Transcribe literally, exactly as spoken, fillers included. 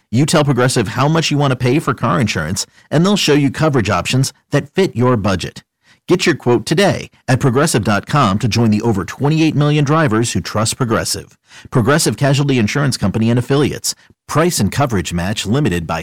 You tell Progressive how much you want to pay for car insurance, and they'll show you coverage options that fit your budget. Get your quote today at Progressive dot com to join the over twenty-eight million drivers who trust Progressive. Progressive Casualty Insurance Company and Affiliates. Price and coverage match limited by